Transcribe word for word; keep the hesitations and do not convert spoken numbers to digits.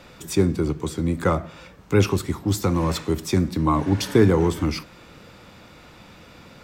Koeficijente zaposlenika predškolskih ustanova s koeficijentima učitelja u osnovnoj školi.